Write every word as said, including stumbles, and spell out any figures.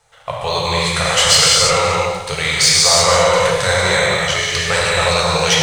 a podobných country reperov, ktorí si zaujímajú také témy a že je to pre nich naozaj dôležité.